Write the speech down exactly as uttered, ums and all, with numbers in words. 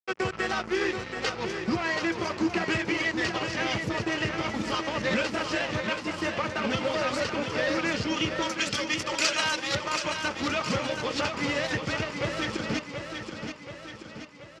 de la pute. Loin à l'époque où câble et billes étaient dangereux. Sans téléphone, vous entendez le sachet. Même si c'est pas tard, mais mon frère c'est ton frère. Tous les jours il tombe plus de vie, tombe de la vie. Peu m'importe la couleur, peu mon prochain billet. C'est P L M, mais c'est